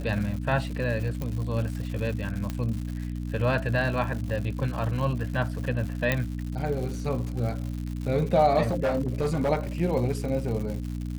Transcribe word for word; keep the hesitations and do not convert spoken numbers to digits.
يعني ما ينفعش كده جسمه يبوظ وهو لسه شباب، يعني المفروض في الوقت ده الواحد بيكون ارنولد في نفسه كده، انت فاهم؟ ايوه بالظبط. لا طب انت اصلا انت ملتزم بقالك كتير ولا لسه نازل ولا ايه؟